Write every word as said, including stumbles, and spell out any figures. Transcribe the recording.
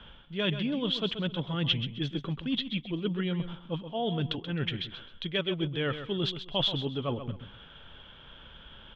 The ideal of such mental hygiene is the complete equilibrium of all mental energies, together with their fullest possible development.